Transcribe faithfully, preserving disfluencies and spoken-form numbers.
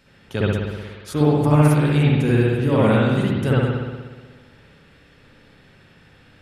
Så varför inte göra en liten